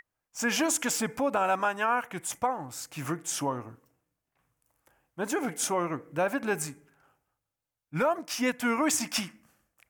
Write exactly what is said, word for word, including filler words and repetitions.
C'est juste que ce n'est pas dans la manière que tu penses qu'il veut que tu sois heureux. Mais Dieu veut que tu sois heureux. David le dit. L'homme qui est heureux, c'est qui?